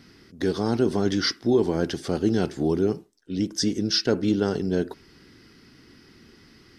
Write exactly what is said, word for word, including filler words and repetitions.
Gerade weil die Spurweite verringert wurde, liegt sie instabiler in der